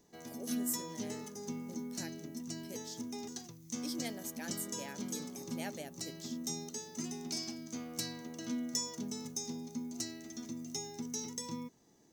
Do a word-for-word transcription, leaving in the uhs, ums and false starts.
professionell und packend pitchen. Ich nenne das Ganze gern den Erklärbär-Pitch.